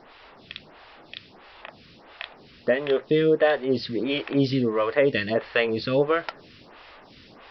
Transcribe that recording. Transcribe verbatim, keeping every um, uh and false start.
Then you feel that it's e easy to rotate and everything is over.